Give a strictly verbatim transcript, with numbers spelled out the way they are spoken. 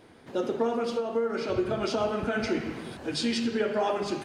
that the province of Alberta shall become a sovereign country and cease to be a province of